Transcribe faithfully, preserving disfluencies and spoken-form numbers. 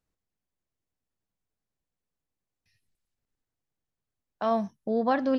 اه، وبرضو